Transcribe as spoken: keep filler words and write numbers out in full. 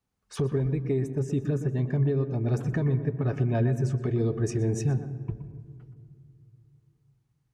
Sorprende que estas cifras hayan cambiado tan drásticamente para finales de su periodo presidencial.